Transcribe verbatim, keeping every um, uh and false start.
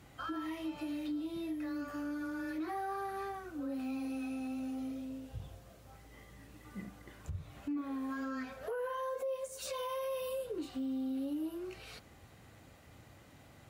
Why did you gone away? My world is changing.